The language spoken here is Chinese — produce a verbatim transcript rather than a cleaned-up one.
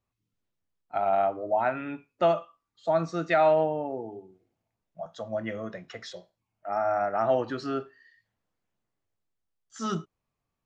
呃，我玩的算是叫，我中文也有点棘手啊、呃，然后就是自